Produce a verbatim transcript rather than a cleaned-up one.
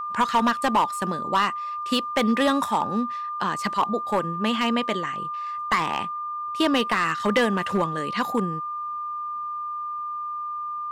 เพราะเขามักจะบอกเสมอว่าทิปเป็นเรื่องของเอ่อเฉพาะบุคคลไม่ให้ไม่เป็นไรแต่ที่อเมริกาเขาเดินมาทวงเลยถ้าคุณ